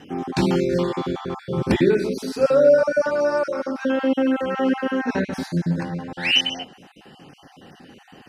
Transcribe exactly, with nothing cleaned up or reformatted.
There's a southern accent